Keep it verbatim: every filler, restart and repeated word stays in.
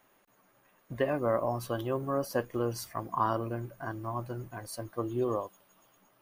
There were also numerous settlers from Ireland and northern and central Europe.